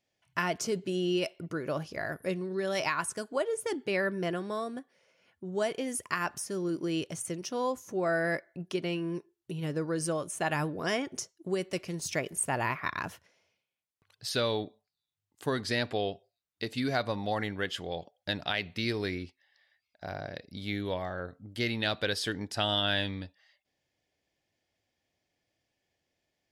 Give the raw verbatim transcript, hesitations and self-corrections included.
uh, to be brutal here and really ask, like, what is the bare minimum? What is absolutely essential for getting, you know, the results that I want with the constraints that I have? So, for example, if you have a morning ritual and ideally uh, you are getting up at a certain time,